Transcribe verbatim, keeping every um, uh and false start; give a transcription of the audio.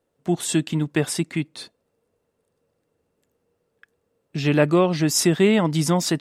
pour ceux qui nous persécutent. J'ai la gorge serrée en disant cette